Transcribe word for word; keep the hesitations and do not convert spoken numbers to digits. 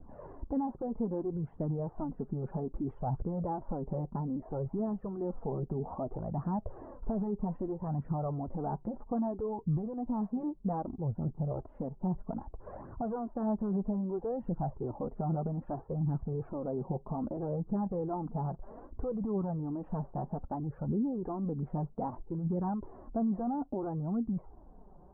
به نسبت تعداد بیشتری از سانتریفیوژهای پیشرفته در سایت‌های غنیسازی از جمله فوردو خاتمه دهد، فضای تشدید تنش‌ها را متوقف کند و بدون تأخیر در مذاکرات شرکت کند. آژانس در تازه‌ترین گزارش فصلی خود که آن را به نشست این هفته شورای حکام ارائه کرد اعلام کرد تولید اورانیوم شصت درصد غنی شده ایران به بیش از ده کیلوگرم و میزان اورانیوم بیست